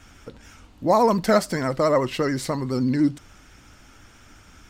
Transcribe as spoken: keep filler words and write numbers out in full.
While I'm testing, I thought I would show you some of the new